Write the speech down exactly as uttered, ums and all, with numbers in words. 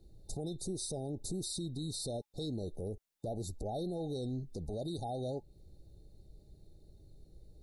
twenty-two song, two C D set, Haymaker. That was Brian Olin, The Bloody Hollow.